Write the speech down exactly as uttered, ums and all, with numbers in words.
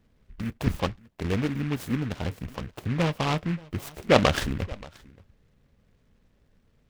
bieten von Geländelimousinen reichen von Kinderwagen bis Tigermaschine.